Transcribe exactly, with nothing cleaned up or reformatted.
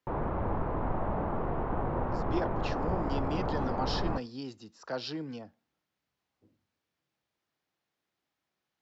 Сбер, почему мне медленно машина ездить, скажи мне?